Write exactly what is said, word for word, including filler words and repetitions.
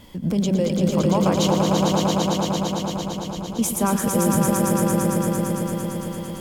Będziemy informować o miejscach